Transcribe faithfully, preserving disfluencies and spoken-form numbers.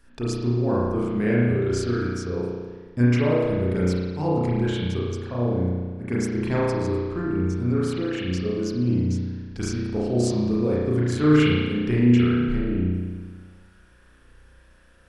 does the warmth of manhood assert itself and drive him against all the conditions of his calling, against the counsels of prudence and the restrictions of his means, to seek the wholesome delight of exertion in danger and pain.